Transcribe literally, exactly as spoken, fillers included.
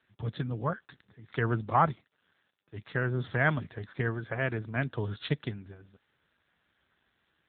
puts in the work, takes care of his body, takes care of his family, takes care of his head, his mental, his chickens, his